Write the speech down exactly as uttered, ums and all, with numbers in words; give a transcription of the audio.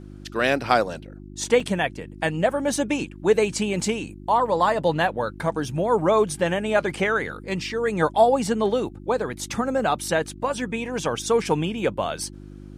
Grand Highlander. Stay connected and never miss a beat with A T and T. Our reliable network covers more roads than any other carrier, ensuring you're always in the loop, whether it's tournament upsets, buzzer beaters, or social media buzz.